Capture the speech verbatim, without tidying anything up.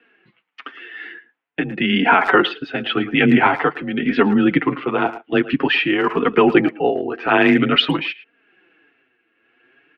indie hackers, essentially. The indie hacker community is a really good one for that. Like, people share what they're building all the time, and there's so much